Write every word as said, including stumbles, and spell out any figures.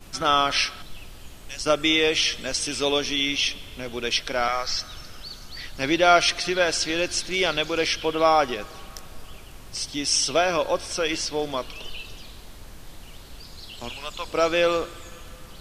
znáš, nezabiješ, nezcizoložíš, nebudeš krást, nevydáš křivé svědectví a nebudeš podvádět. Cti svého otce i svou matku. On mu na to pravil,